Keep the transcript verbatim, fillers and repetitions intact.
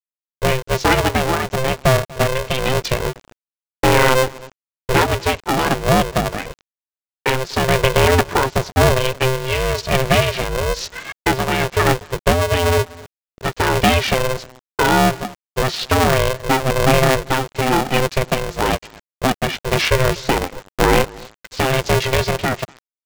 we decided that we wanted to make the, the looking into, and that would take a lot of wood building. And so they began the process early and used invasions as a way of kind of building the foundations of the story that would later dovetail into things like the Shooter City, right? So it's introducing characters.